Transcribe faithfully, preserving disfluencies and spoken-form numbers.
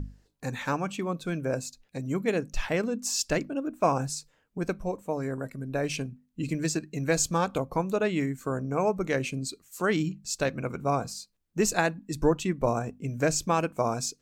and how much you want to invest, and you'll get a tailored statement of advice with a portfolio recommendation. You can visit invest smart dot com dot a u for a no obligations free statement of advice. This ad is brought to you by InvestSmart Advice